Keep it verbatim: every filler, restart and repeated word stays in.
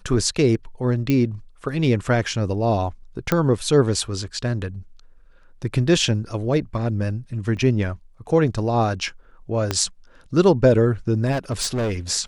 to escape, or indeed for any infraction of the law, the term of service was extended. The condition of white bondmen in Virginia, according to Lodge, was little better than that of slaves.